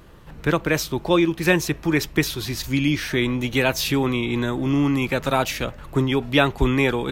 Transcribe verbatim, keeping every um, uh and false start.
Però presto coglie tutti i sensi, eppure spesso si svilisce in dichiarazioni in un'unica traccia, quindi o bianco o nero,